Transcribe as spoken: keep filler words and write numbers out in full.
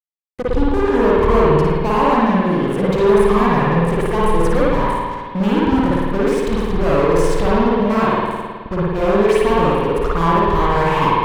The people who are willing to fall on their knees and do us honor when success is with us may be the first to throw the stone of life when failure settles its cloud upon our head.